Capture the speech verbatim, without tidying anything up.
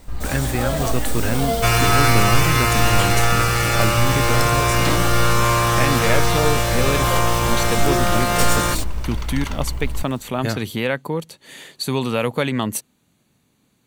N V M was dat voor hen heel belangrijk dat iemand Almere daar had gedaan? N V M is wel heel erg sterk gedrukt op het cultuuraspect van het Vlaamse ja. regeerakkoord. Ze wilden daar ook wel iemand